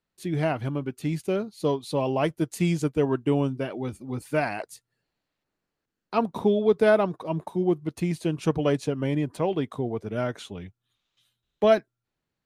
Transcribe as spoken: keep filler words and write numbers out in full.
you have him and Batista. So so I like the tease that they were doing that with with that. I'm cool with that. I'm I'm cool with Batista and Triple H at Mania. Totally cool with it, actually. But